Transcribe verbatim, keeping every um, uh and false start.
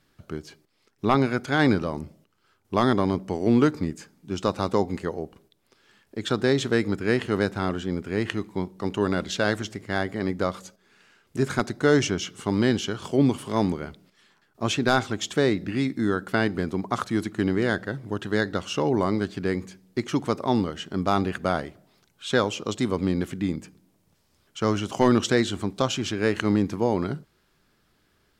Put. Langere treinen dan. Langer dan het perron lukt niet, dus dat houdt ook een keer op. Ik zat deze week met regiowethouders in het regiokantoor naar de cijfers te kijken en ik dacht, dit gaat de keuzes van mensen grondig veranderen. Als je dagelijks twee, drie uur kwijt bent om acht uur te kunnen werken, wordt de werkdag zo lang dat je denkt, ik zoek wat anders, een baan dichtbij. Zelfs als die wat minder verdient. Zo is het Gooi nog steeds een fantastische regio om in te wonen.